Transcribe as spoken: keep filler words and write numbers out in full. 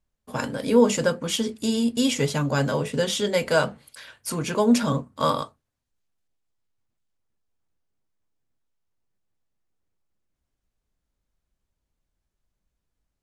欢的，因为我学的不是医医学相关的，我学的是那个组织工程。呃，